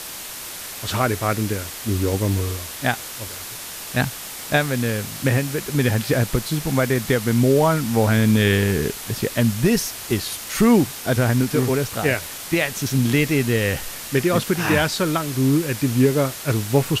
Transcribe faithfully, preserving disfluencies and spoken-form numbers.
Og så har det bare den der New Yorker-måde at, ja. at være på. Ja. Ja, men, øh, men, han, men han, på et tidspunkt var det der med moren, hvor han øh, siger, and this is true. Altså, han er nødt til at understrege. Ja. Det er altid sådan lidt et... Øh, men det er også, fordi det er så langt ude, at det virker... Altså, hvorfor